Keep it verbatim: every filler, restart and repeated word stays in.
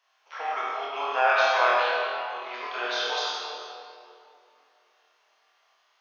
plombe le cours d'eau nage par la ville au niveau de la source